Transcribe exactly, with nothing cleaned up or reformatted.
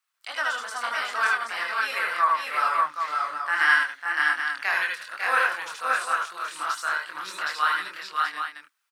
Etelä-Suomen Sanomien toimittaja Kirri Ronkkila on tänään, tänään käynyt koirapuistoissa tutkimassa, minkälainen